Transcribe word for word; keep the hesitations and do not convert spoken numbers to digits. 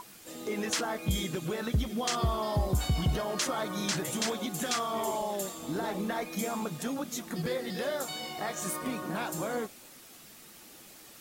In this life, you either will or you won't. We don't try, you either do or you don't. Like Nike, I'ma do what you can bet it up. Actions speak, not words.